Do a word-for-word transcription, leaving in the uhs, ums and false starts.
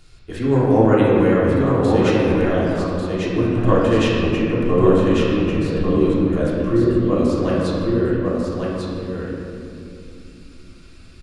If you were already aware of the conversation aware of the conversation, what partition would you propose? Partition would you suppose has proved what a slight superiority, what a slight superiority?